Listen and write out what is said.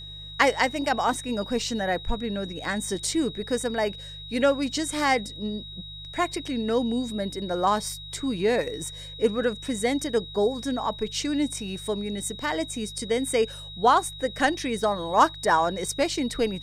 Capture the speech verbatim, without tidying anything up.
I, I think I'm asking a question that I probably know the answer to, because I'm like, you know, we just had n- practically no movement in the last two years. It would have presented a golden opportunity for municipalities to then say, whilst the country is on lockdown, especially in twenty